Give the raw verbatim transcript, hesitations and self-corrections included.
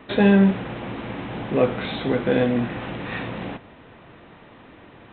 looks within